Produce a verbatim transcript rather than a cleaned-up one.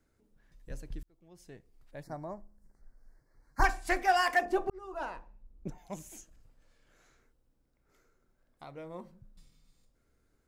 E essa aqui fica com você. Fecha a mão. Nossa. Abre a mão.